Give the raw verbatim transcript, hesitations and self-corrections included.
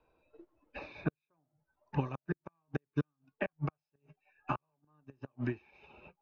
Pour la plupart des plantes herbacées, rarement des arbustes.